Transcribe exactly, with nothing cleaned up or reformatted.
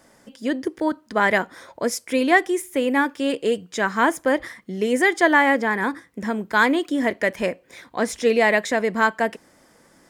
एक युद्धपोत द्वारा ऑस्ट्रेलिया की सेना के एक जहाज पर लेजर चलाया जाना धमकाने की हरकत है। ऑस्ट्रेलिया रक्षा विभाग का